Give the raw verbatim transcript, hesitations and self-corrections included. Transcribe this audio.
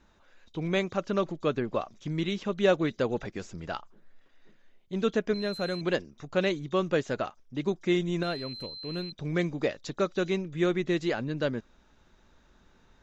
동맹 파트너 국가들과 긴밀히 협의하고 있다고 밝혔습니다. 인도태평양 사령부는 북한의 이번 발사가 미국 개인이나 영토 또는 동맹국에 즉각적인 위협이 되지 않는다면